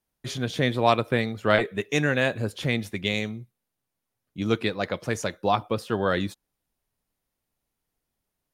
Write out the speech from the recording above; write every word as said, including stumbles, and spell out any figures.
has changed a lot of things, right? The internet has changed the game. You look at like a place like Blockbuster where I used